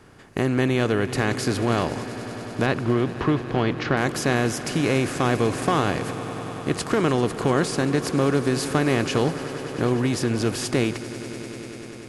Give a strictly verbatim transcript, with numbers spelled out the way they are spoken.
and many other attacks as well. That group Proofpoint tracks as T A five oh five. It's criminal, of course, and its motive is financial, no reasons of state.